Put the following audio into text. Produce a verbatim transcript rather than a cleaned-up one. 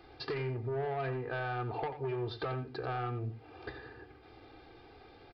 why um, Hot Wheels don't um,